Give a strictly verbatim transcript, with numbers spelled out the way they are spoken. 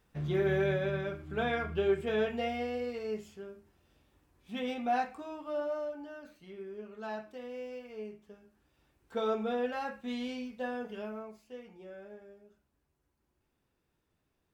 Adieu, fleur de jeunesse, j'ai ma couronne sur la tête, comme la fille d'un grand seigneur.